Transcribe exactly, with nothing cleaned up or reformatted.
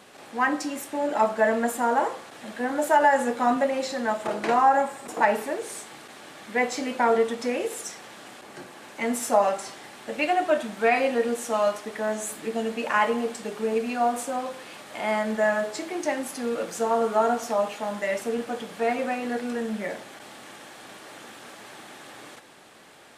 one teaspoon of garam masala. Garam masala is a combination of a lot of spices, red chili powder to taste, and salt. But we're going to put very little salt because we're going to be adding it to the gravy also, and the chicken tends to absorb a lot of salt from there, so we'll put very very little in here.